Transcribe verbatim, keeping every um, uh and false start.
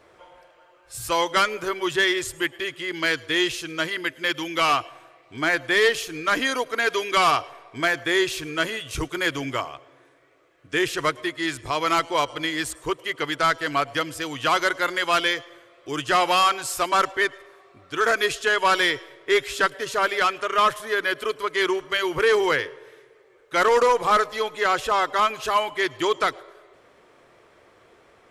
सौगंध मुझे इस मिट्टी की, मैं देश नहीं मिटने दूंगा, मैं देश नहीं रुकने दूंगा, मैं देश नहीं झुकने दूंगा। देशभक्ति की इस भावना को अपनी इस खुद की कविता के माध्यम से उजागर करने वाले ऊर्जावान, समर्पित, दृढ़ निश्चय वाले एक शक्तिशाली अंतर्राष्ट्रीय नेतृत्व के रूप में उभरे हुए करोड़ों भारतीयों की आशा आकांक्षाओं के द्योतक